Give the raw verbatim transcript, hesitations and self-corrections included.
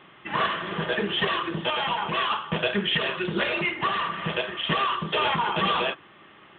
Two shades of style. Two shades of lady.